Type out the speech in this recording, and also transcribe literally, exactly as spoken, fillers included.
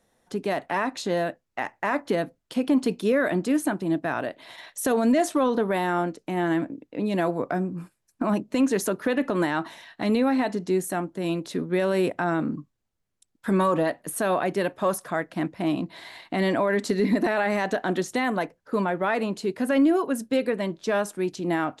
to get action, active, kick into gear and do something about it. So when this rolled around and, you know, I'm like, things are so critical now, I knew I had to do something to really um, promote it. So I did a postcard campaign. And in order to do that, I had to understand, like, who am I writing to? Because I knew it was bigger than just reaching out